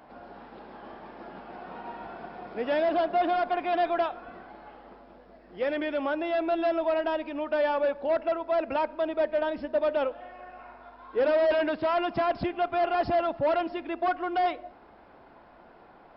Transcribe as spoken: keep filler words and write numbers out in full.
నిజంగా సంతోషం అక్కడికైనా కూడా ఎనిమిది మంది ఎమ్మెల్యేలను కొనడానికి నూట యాభై కోట్ల రూపాయలు బ్లాక్ మనీ పెట్టడానికి సిద్ధపడ్డారు. ఇరవై రెండు సార్లు ఛార్జ్ షీట్లో పేరు రాశారు. ఫోరెన్సిక్ రిపోర్ట్లు ఉన్నాయి.